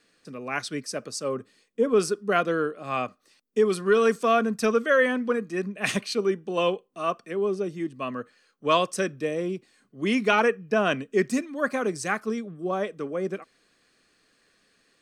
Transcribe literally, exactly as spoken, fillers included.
In the last week's episode, it was rather, uh, it was really fun until the very end when it didn't actually blow up. It was a huge bummer. Well, today we got it done. It didn't work out exactly what, the way that